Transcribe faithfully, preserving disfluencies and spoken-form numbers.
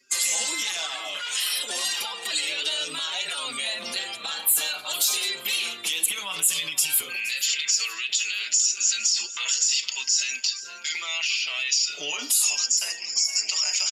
Oh yeah! Und populäre Meinungen mit Matze und Stevie. Jetzt gehen wir mal ein bisschen in die Tiefe. Netflix Originals sind zu achtzig Prozent immer scheiße. Und? Hochzeiten sind doch einfach